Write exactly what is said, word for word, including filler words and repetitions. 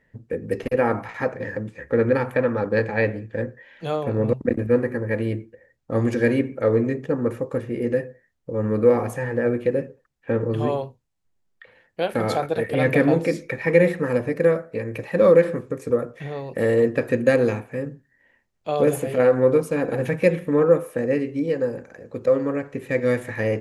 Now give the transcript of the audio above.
بتلعب حتى، يعني كنا بنلعب فعلا مع البنات عادي، فاهم؟ اه فالموضوع اه بالنسبة لنا كان غريب، أو مش غريب، أو إن أنت لما تفكر فيه إيه ده، هو الموضوع سهل أوي كده، فاهم قصدي؟ اه. لا ما ف كانش عندنا يعني الكلام ده كان ممكن، خالص. كانت حاجة رخمة على فكرة، يعني كانت حلوة ورخمة في نفس الوقت. اه آه أنت بتتدلع، فاهم؟ اه، دي بس حقيقة. فالموضوع سهل. أنا فاكر في مرة في إعدادي دي، أنا كنت أول مرة أكتب فيها جواب في حياتي.